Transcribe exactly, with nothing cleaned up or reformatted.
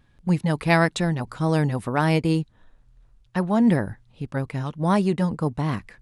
We've no character, no color, no variety. I wonder," he broke out, "why you don't go back.